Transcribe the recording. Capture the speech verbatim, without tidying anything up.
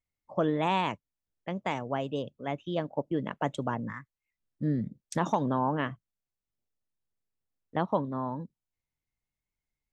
คนแรกตั้งแต่วัยเด็กและที่ยังคบอยู่ณปัจจุบันนะอืมแล้วของน้องอ่ะแล้วของน้อง